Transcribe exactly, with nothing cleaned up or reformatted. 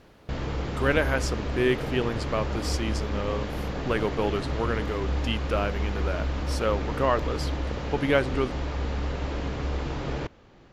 Greta has some big feelings about this season of LEGO Builders, and we're going to go deep diving into that. So regardless, hope you guys enjoy the